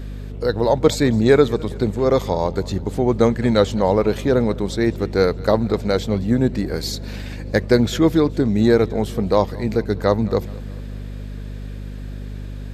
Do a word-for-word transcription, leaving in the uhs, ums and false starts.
Ek wil amper sê meer as wat ons tevore gehad het. Jy byvoorbeeld dink aan die nasionale regering wat ons het, wat 'n Government of National Unity is. Ek dink soveel te meer dat ons vandag eintlik 'n Government of